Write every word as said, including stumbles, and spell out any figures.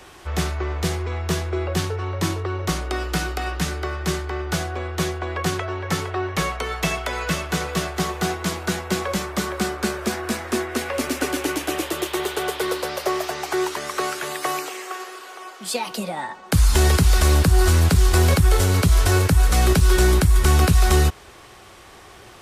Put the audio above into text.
Jack it up.